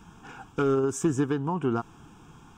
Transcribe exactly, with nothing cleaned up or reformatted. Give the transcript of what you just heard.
euh, ces événements de la